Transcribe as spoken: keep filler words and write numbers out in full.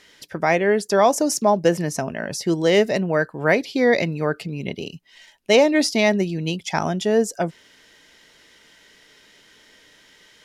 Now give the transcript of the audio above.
providers, they're also small business owners who live and work right here in your community. They understand the unique challenges of